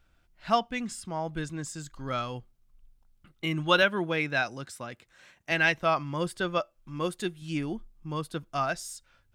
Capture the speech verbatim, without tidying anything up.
helping small businesses grow in whatever way that looks like. And I thought most of uh, most of you, most of us